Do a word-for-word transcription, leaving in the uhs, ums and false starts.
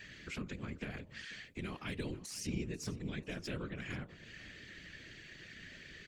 or something like that. You know, I don't see that something like that's ever going to happen.